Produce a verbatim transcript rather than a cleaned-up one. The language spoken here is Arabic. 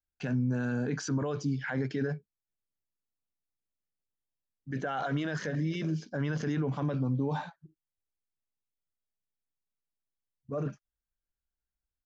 كان آه، اكس مراتي حاجه كده. بتاع امينه خليل، امينه خليل ومحمد ممدوح. برضه